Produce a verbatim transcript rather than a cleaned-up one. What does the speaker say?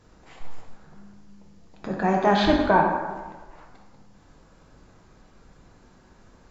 Какая-то ошибка.